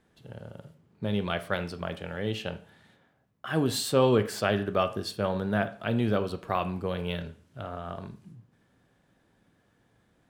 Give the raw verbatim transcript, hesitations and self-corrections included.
uh, many of my friends of my generation. I was so excited about this film, and that I knew that was a problem going in. Um,